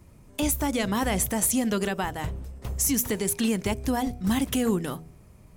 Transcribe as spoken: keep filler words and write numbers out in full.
Esta llamada está siendo grabada. Si usted es cliente actual, marque uno.